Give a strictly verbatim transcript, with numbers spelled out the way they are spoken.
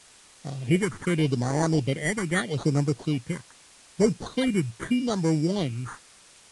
Uh, he gets traded to Miami, but all they got was the number three pick. They traded two number ones